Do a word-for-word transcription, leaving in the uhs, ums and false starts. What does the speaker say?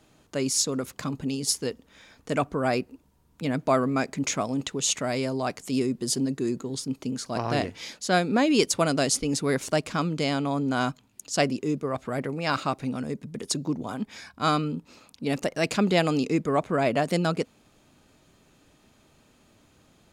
these sort of companies that, that operate, you know, by remote control into Australia, like the Ubers and the Googles and things like oh, that. Yeah. So maybe it's one of those things where if they come down on, the, say, the Uber operator, and we are harping on Uber, but it's a good one, um, you know, if they, they come down on the Uber operator, then they'll get